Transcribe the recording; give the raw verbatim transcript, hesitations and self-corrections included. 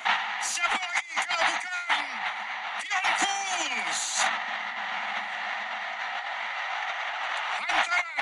Siapa lagi kalau bukan Dion Pools. Lantaran